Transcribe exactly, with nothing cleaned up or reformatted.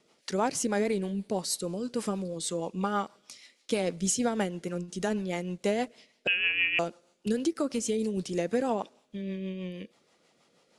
trovarsi magari in un posto molto famoso, ma che visivamente non ti dà niente, eh, non dico che sia inutile, però mm,